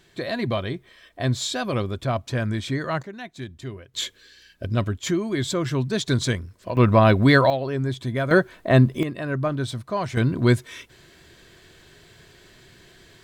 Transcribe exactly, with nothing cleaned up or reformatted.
to anybody, and seven of the top ten this year are connected to it. At number two is social distancing, followed by We're All in This Together and In an Abundance of Caution with